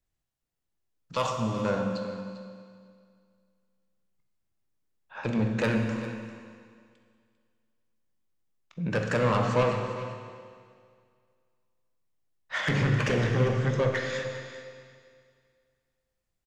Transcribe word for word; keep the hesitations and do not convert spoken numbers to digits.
ضخم ولا حجم الكلب؟ انت بتتكلم عن الفار؟ حجم الكلب.